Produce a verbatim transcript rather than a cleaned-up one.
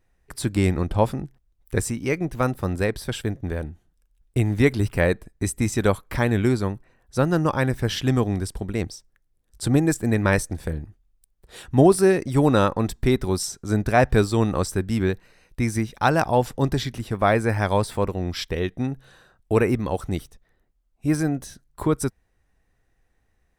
zu gehen und hoffen, dass sie irgendwann von selbst verschwinden werden. In Wirklichkeit ist dies jedoch keine Lösung, sondern nur eine Verschlimmerung des Problems. Zumindest in den meisten Fällen. Mose, Jona und Petrus sind drei Personen aus der Bibel, die sich alle auf unterschiedliche Weise Herausforderungen stellten oder eben auch nicht. Hier sind kurze